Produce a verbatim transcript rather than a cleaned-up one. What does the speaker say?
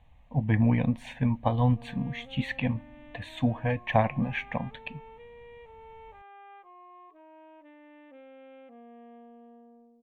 obejmując swym palącym uściskiem te suche, czarne szczątki.